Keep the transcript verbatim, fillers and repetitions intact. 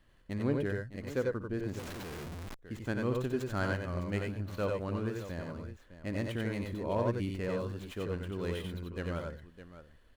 In winter, except for business days, he spent most of his time at home making himself one with his family and entering into all the details of his children's relations with their mother.